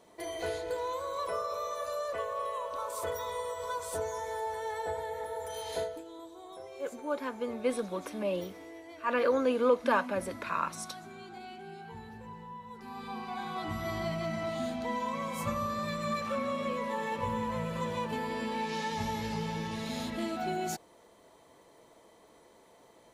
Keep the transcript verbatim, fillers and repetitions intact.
It would have been visible to me had I only looked up as it passed.